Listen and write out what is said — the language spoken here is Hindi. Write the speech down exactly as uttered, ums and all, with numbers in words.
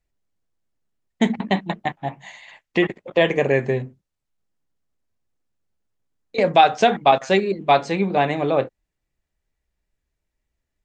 टिट टैट कर रहे थे। ये बादशाह बादशाह की बादशाह की गाने मतलब